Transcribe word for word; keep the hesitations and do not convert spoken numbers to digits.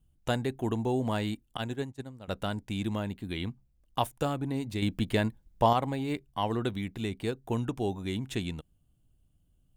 തന്റെ കുടുംബവുമായി അനുരഞ്ജനം നടത്താൻ തീരുമാനിക്കുകയും അഫ്താബിനെ ജയിപ്പിക്കാൻ പാർമയെ അവളുടെ വീട്ടിലേക്ക് കൊണ്ടുപോകുകയും ചെയ്യുന്നു.